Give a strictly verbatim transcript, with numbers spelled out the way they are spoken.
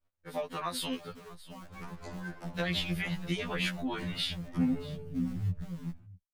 voltando ao assunto. Então a gente inverteu as cores.